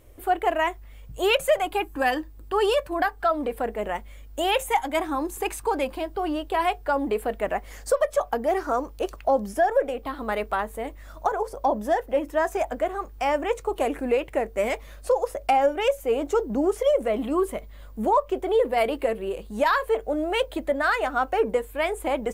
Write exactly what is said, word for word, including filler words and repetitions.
Differ कर रहा है, एट से देखें ट्वेल्व तो ये थोड़ा कम डिफर कर रहा है, एट से अगर हम सिक्स को देखें तो ये क्या है, कम डिफर कर रहा है। सो so, बच्चों अगर हम एक ऑब्जर्व डेटा हमारे पास है और उस ऑब्जर्व डेटा से अगर हम एवरेज को कैलकुलेट करते हैं, सो so उस एवरेज से जो दूसरी वैल्यूज है वो कितनी वेरी कर रही है या फिर उनमें कितना यहाँ पे डिफरेंस है